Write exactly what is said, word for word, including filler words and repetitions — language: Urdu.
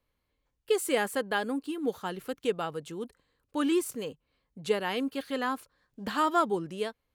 کہ سیاست دانوں کی مخالفت کے باوجود پولیس نے جرائم کے خلاف دھاوا بول دیا۔